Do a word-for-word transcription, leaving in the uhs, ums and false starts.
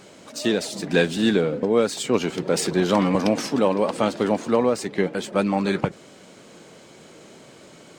La société de la ville, euh, ouais c'est sûr, j'ai fait passer des gens, mais moi je m'en fous leur loi. Enfin c'est pas que je m'en fous leur loi, c'est que je vais pas demander les papiers.